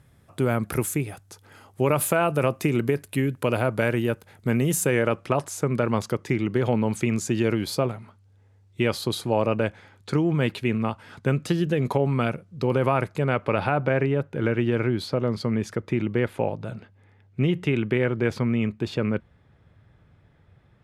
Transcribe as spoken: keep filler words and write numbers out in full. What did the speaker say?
Du är en profet. Våra fäder har tillbett Gud på det här berget, men ni säger att platsen där man ska tillbe honom finns i Jerusalem. Jesus svarade, tro mig kvinna, den tiden kommer då det varken är på det här berget eller i Jerusalem som ni ska tillbe Fadern. Ni tillber det som ni inte känner.